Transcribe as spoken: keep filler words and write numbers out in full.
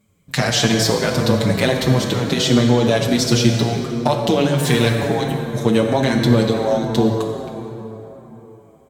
Carsharing szolgáltató, akinek elektromos töltési megoldást biztosítunk. Attól nem félek, hogy, hogy a magántulajdonú autók